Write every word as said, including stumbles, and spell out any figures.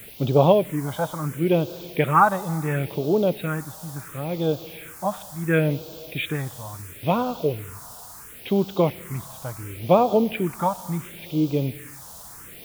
Und überhaupt, liebe Schwestern und Brüder, gerade in der Corona-Zeit ist diese Frage oft wieder gestellt worden. Warum tut Gott nichts dagegen? Warum tut Gott nichts gegen